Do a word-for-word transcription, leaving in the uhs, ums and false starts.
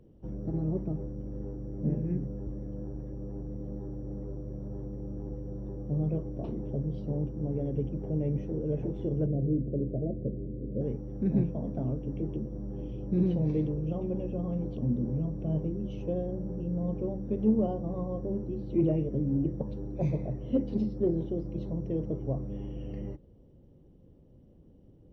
Tá mal hotel. Mhm. On n'adore pas les traditions. Moi, il y en avait qui prenaient une chose, la chaussure de la mariée pour les faire la tête. Vous savez, mm-hmm. enfant, t'as tout et tout. Ils mm-hmm. sont des douze ans, mais genre, ils sont douze ans pas riches. Ils mangent que du hareng, rôti, celui-là, il rit. Toutes espèces de choses qui se comptaient autrefois.